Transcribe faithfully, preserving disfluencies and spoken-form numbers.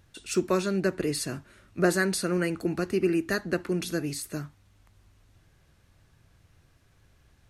s'oposen de pressa, basant-se en una incompatibilitat de punts de vista.